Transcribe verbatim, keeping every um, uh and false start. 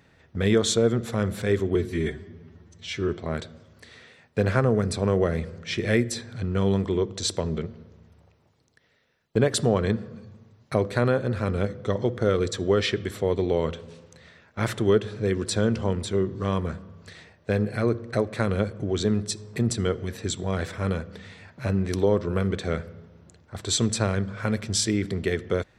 May your servant find favor with you." She replied. Then Hannah went on her way. She ate and no longer looked despondent. The next morning, Elkanah and Hannah got up early to worship before the Lord. Afterward, they returned home to Ramah. Then El- Elkanah was int- intimate with his wife Hannah, and the Lord remembered her. After some time, Hannah conceived and gave birth.